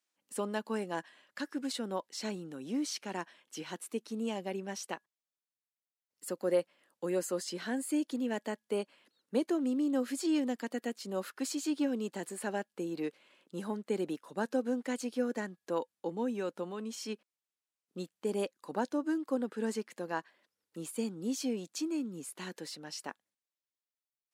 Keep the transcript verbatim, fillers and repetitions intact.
そんな声が各部署の社員の有志から自発的に上がりました。そこでおよそ四半世紀にわたって目と耳の不自由な方たちの福祉事業に携わっている日本テレビ小鳩文化事業団と思いを共にし、日テレ小鳩文庫のプロジェクトがにせんにじゅういちねんにスタートしました。